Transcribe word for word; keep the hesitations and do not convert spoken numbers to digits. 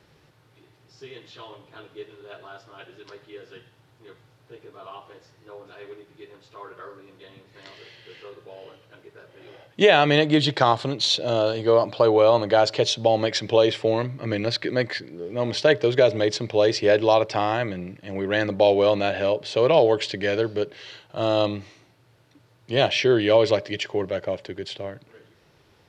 seeing Sean kind of get into that last night, does it make you, as a, you know, thinking about offense, knowing that, hey, we need to get him started early in games now to, to throw the ball and kind of get that feel? Yeah, I mean, it gives you confidence. Uh, you go out and play well, and the guys catch the ball and make some plays for him. I mean, let's get, make no mistake, those guys made some plays. He had a lot of time, and, and we ran the ball well, and that helped. So it all works together. But, um, yeah, sure, you always like to get your quarterback off to a good start.